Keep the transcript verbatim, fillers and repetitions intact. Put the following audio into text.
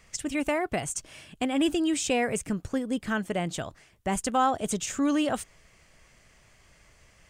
with your therapist. And anything you share is completely confidential. Best of all, it's a truly a